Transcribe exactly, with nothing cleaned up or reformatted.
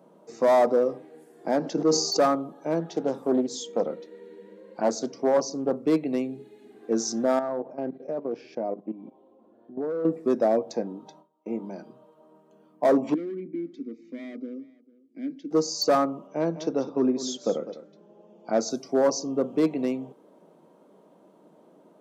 Father, and to the Son, and to the Holy Spirit, as it was in the beginning, is now, and ever shall be, world without end. Amen. All glory be to the Father, and to the Son, and to the Holy Spirit, as it was in the beginning,